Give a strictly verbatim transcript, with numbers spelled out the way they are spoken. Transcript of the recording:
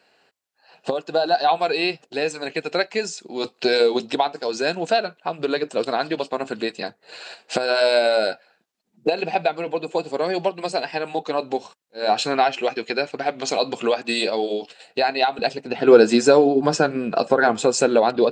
فقلت بقى لا يا عمر ايه، لازم انك انت تركز وت... وتجيب عندك اوزان. وفعلا الحمد لله جبت الاوزان عندي وبتمرن في البيت يعني. ف ده اللي بحب اعمله برضه في وقت فراغي. وبرضه مثلا احيانا ممكن اطبخ آه، عشان انا عايش لوحدي وكده، فبحب مثلا اطبخ لوحدي، او يعني اعمل اكله كده حلوه لذيذه، ومثلا اتفرج على مسلسل لو عندي وقت